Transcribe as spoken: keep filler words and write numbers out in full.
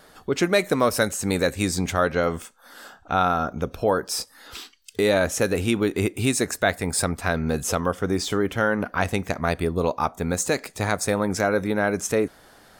which would make the most sense to me that he's in charge of uh, the ports. Yeah, said that he would. He's expecting sometime midsummer for these to return. I think that might be a little optimistic to have sailings out of the United States.